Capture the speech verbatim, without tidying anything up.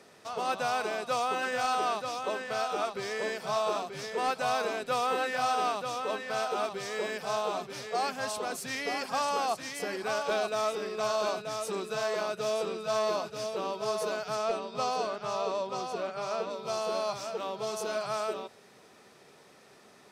مادر دنیا ام ابیها، مادر دنیا ام ابیها، آهش مسیحا سیر الله، سوز ید الله، ناموس الله، ناموس الله، ناموس الله.